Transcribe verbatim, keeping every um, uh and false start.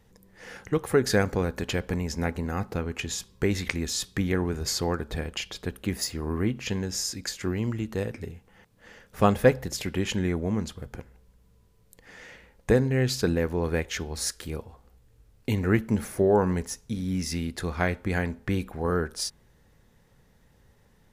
Look for example at the Japanese naginata, which is basically a spear with a sword attached that gives you reach and is extremely deadly. Fun fact, it's traditionally a woman's weapon. Then there's the level of actual skill. In written form, it's easy to hide behind big words.